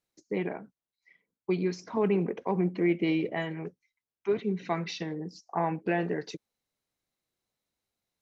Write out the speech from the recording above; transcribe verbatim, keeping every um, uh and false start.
data. We use coding with Open three D and built-in functions on Blender to